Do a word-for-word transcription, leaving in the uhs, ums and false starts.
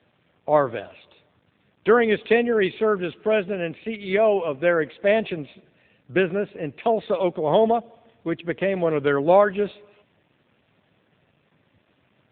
Arvest. During his tenure, he served as president and C E O of their expansion business in Tulsa, Oklahoma, which became one of their largest